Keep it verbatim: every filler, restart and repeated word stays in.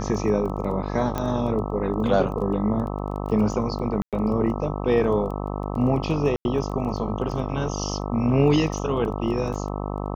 necesidad de trabajar o por algún claro. otro problema que no estamos contemplando ahorita, pero muchos de ellos, como son personas muy extrovertidas